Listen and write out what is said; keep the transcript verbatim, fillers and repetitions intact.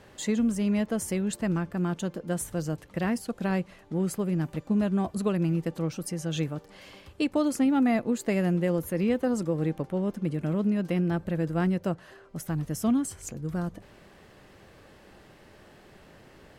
Ширум земјата се уште мака мачат да сврзат крај со крај во услови на прекумерно зголемените трошоци за живот. И подоцна имаме уште еден дел од серијата разговори по повод Меѓународниот ден на преведувањето. Останете со нас, следуваат